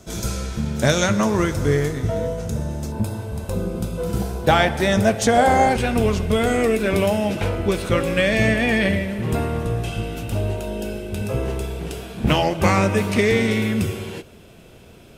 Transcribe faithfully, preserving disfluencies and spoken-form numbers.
Eleanor Rigby died in the church and was buried along with her name. Nobody came